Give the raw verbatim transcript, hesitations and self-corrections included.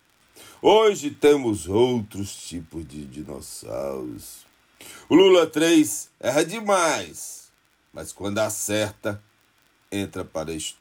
Hoje temos outros tipos de dinossauros. O Lula três erra demais, mas quando acerta, entra para a história.